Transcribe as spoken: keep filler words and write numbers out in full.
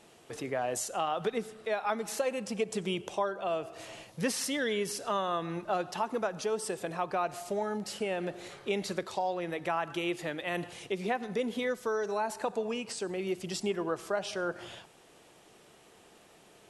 with you guys. Uh, but if uh, I'm excited to get to be part of this series um, uh, talking about Joseph and how God formed him into the calling that God gave him. And if you haven't been here for the last couple weeks, or maybe if you just need a refresher,